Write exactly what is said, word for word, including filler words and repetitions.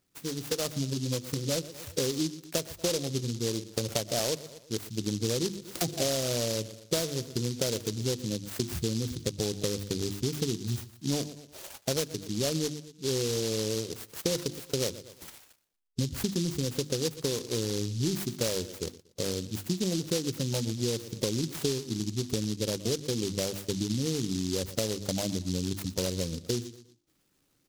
В следующий раз мы будем обсуждать, и как скоро мы будем говорить про хат-аут, если будем говорить. Также в комментариях обязательно напишите свои мысли по поводу того, что вы слышали. Ну, опять-таки, я не... Э, что я хочу сказать? Напишите мысли насчет того, что э, вы считаете, э, действительно ли Фергюсон мог сделать что-то лучше, или где-то он не доработал, или дал слабину, и оставил команду в наилучшем положении. То есть